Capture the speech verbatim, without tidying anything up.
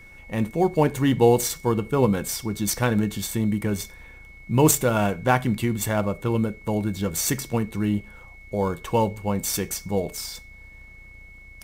and four point three volts for the filaments, which is kind of interesting because most uh, vacuum tubes have a filament voltage of six point three or twelve point six volts.